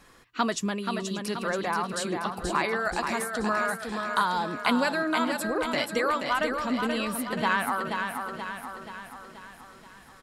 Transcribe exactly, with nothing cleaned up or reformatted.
how much money how you much need money, to throw down to, to acquire to a customer, a customer um, and whether or not um, it's worth it. There are a lot of companies that are